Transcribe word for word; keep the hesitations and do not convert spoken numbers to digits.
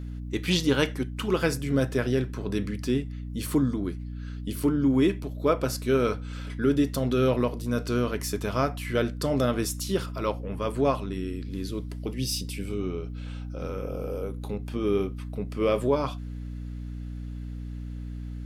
Et puis je dirais que tout le reste du matériel pour débuter, il faut le louer. Il faut le louer, pourquoi ? Parce que le détendeur, l'ordinateur, et cetera, tu as le temps d'investir. Alors on va voir les, les autres produits, si tu veux, euh, qu'on peut, qu'on peut avoir.